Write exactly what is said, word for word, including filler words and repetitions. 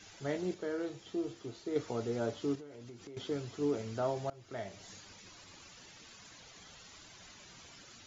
Many parents choose to save for their children's education through endowment plans.